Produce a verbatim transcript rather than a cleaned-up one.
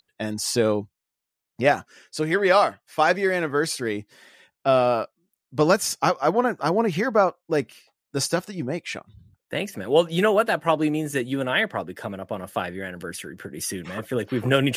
And so, yeah, so here we are, five year anniversary. Uh, but let's, I want to, I want to hear about like the stuff that you make, Sean. Thanks, man. Well, you know what? That probably means that you and I are probably coming up on a five year anniversary pretty soon, man. I feel like we've known each